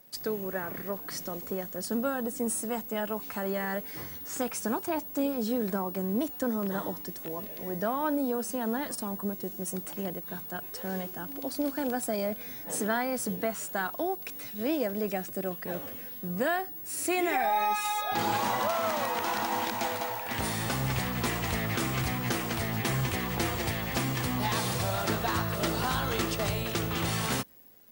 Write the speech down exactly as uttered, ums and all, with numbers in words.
Stora rockstoltheter som började sin svettiga rockkarriär sexton trettio juldagen nittonhundraåttiotvå. Och idag, nio år senare, så har de kommit ut med sin tredje platta Turn It Up. Och som de själva säger, Sveriges bästa och trevligaste rockgrupp, The Sinners!